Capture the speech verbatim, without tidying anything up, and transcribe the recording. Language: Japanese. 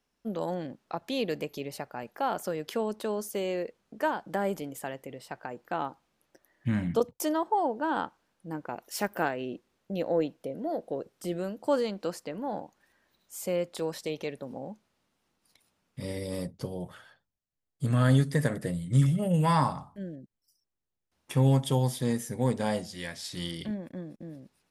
どんどんアピールできる社会か、そういう協調性が大事にされてる社会か、うん。どっちの方がなんか社会においてもこう自分個人としても成長していけると思えっと、今言ってたみたいに、日本はう？うん協調性すごい大事やし、うんうんうん